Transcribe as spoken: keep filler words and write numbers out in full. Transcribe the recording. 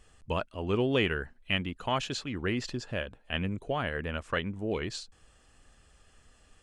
But a little later, Andy cautiously raised his head and inquired in a frightened voice,